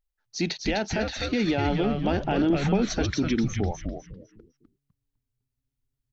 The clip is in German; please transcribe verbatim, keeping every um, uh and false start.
sieht derzeit vier Jahre bei einem Vollzeitstudium vor.